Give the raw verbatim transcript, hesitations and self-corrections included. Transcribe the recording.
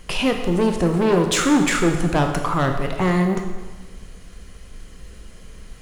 can't believe the real true truth about the carpet, and